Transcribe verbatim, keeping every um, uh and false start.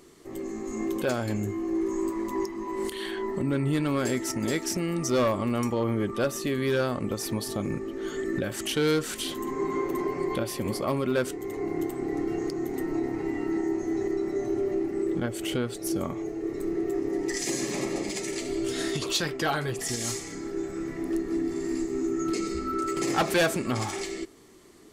dahin. Und dann hier nochmal Xen, Xen. So, und dann brauchen wir das hier wieder. Und das muss dann Left Shift. Das hier muss auch mit Left Left Shift, so. Ich check gar nichts mehr. Abwerfen noch.